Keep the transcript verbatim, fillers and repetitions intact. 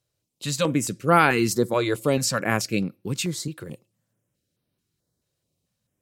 Just don't be surprised if all your friends start asking, "What's your secret?"